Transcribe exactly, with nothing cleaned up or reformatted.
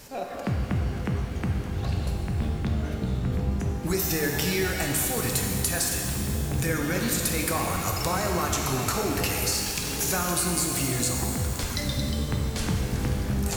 With their gear and fortitude tested, they're ready to take on a biological cold case thousands of years old.